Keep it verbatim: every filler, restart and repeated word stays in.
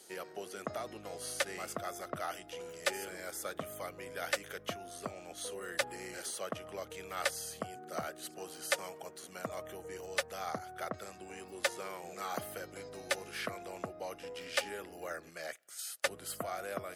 E aposentado não sei, mas casa, carro e dinheiro. Sem essa de família rica, tiozão, não sou herdeiro. É só de Glock na cinta, à disposição. Quantos menor que eu vi rodar, catando ilusão. Na febre do ouro, Xandão no balde de gelo, Air Max, tudo esfarela.